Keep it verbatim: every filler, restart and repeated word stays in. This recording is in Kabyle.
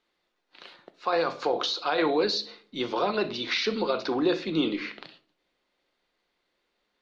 Firefox iOS yebɣa ad yekcem ɣer tewlafin-inek.